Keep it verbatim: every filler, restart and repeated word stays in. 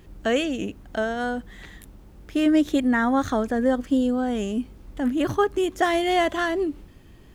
เอ้ยเออพี่ไม่คิดนะว่าเขาจะเลือกพี่เว้ยแต่พี่โคตรดีใจเลยอะทัน